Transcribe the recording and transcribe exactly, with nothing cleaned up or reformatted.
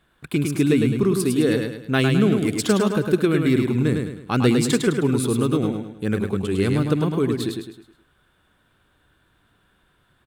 Marking ஸ்கில்லை improve செய்ய நான் இன்னும் எக்ஸ்ட்ராவா கத்துக்க வேண்டி இருக்கும்னு அந்த இன்ஸ்ட்ரக்டர் பொண்ணு சொன்னதும் எனக்கு கொஞ்சம் ஏமாத்தமா போயிடுச்சு.